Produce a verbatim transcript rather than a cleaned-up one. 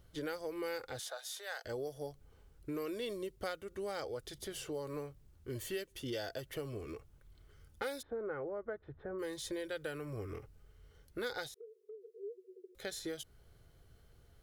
gyina hɔ ma asase a ɛwɔ hɔ no ne nipa dodo a wɔtete soɔ no mfie pia atwa mu no. Ansa na wɔbɛtete manhyene dada no mu no na as kɛseɛ